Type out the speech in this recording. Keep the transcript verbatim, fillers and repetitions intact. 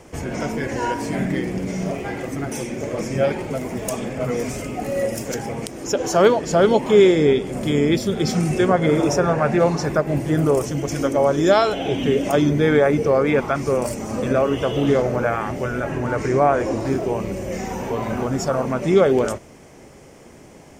El task de jubilación que personas con discapacidad que están ocupando cargos en empresas. Sabemos, sabemos que, que es, un, es un tema que esa normativa aún se está cumpliendo cien por ciento a cabalidad. Este, hay un debe ahí todavía, tanto en la órbita pública como la, como la, como la privada, de cumplir con, con, con esa normativa. Y bueno,